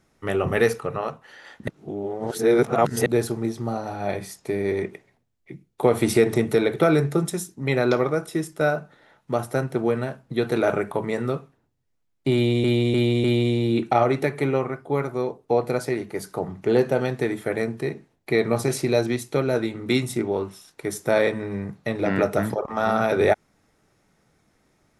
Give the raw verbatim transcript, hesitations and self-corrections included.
me lo merezco, ¿no? Ustedes hablan de su misma, este, coeficiente intelectual. Entonces, mira, la verdad sí está bastante buena, yo te la recomiendo. Y ahorita que lo recuerdo, otra serie que es completamente diferente, que no sé si la has visto, la de Invincibles, que está en, en la Ujú. plataforma de...